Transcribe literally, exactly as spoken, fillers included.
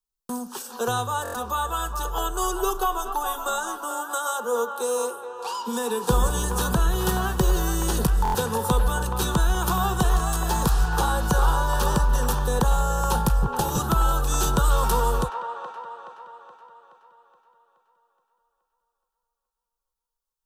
रावाच बावाच ओनू लुका मैं कोई मैनू ना रोके मेरे डोले जुदाइयां दी तेनू खबर किवें होवे आ जाए दिल तेरा पूरा भी ना हो।